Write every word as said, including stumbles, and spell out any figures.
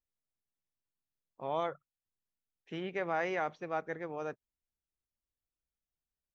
और ठीक है भाई, आपसे बात करके बहुत अच्छा।